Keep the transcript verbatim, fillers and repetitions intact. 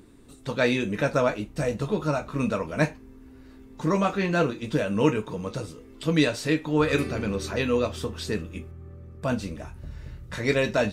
とかいう見方は一体どこから来るんだろうかね。黒幕になる意図や能力を持たず、富や成功を得るための才能が不足している一般人が、限られた